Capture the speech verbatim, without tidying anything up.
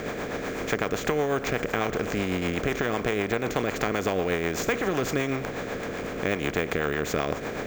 Check out the store, check out the Patreon page, and until next time, as always, thank you for listening, and you take care of yourself.